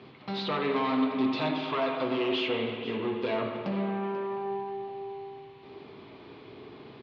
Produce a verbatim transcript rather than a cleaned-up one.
Starting on the tenth fret of the A string, your root there.